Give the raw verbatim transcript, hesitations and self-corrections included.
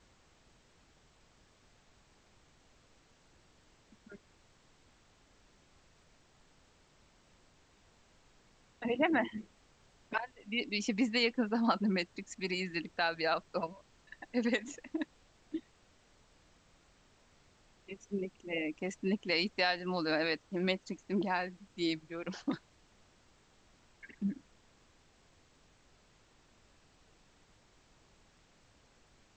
Öyle mi? Ben de, bir, bir- işte biz de yakın zamanda Matrix biri izledik, daha bir hafta oldu. Evet. Kesinlikle, kesinlikle ihtiyacım oluyor. Evet, Matrix'im geldi diyebiliyorum.